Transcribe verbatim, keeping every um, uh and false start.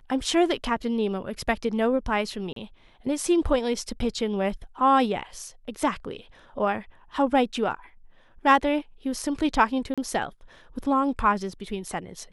I'm sure that Captain Nemo expected no replies from me, and it seemed pointless to pitch in with, "Ah, yes, exactly," or "How right you are." Rather, he was simply talking to himself, with long pauses between sentences.